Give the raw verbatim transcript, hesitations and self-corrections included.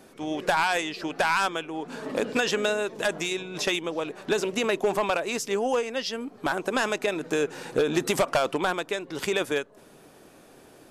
وتعايش وتعامل وتنجم تؤدي لشيء. لازم ديما يكون فما رئيس اللي هو ينجم معناتها مهما كانت الاتفاقات ومهما كانت الخلافات